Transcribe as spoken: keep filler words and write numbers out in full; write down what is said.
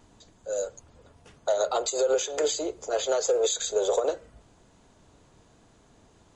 ኣንቲ ዘሎ ሽግር ሲ ናሽናል ሰርቪስ ስለ ዝኾነ